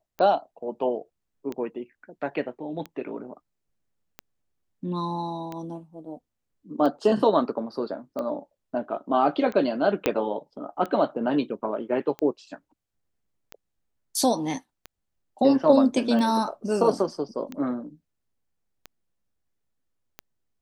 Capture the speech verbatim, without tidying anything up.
がこうどう動いていくかだけだと思ってる俺は。まあなるほど。まあチェーンソーマンとかもそうじゃん。そのなんかまあ明らかにはなるけど、その悪魔って何とかは意外と放置じゃん。そうね。根本的な部分。そうそうそうそう。うん。